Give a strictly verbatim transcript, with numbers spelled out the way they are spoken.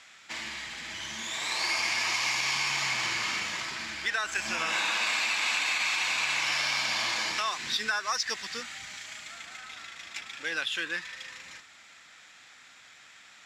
Bir daha ses ver abi. Tamam. Şimdi abi aç kaputu. Beyler şöyle.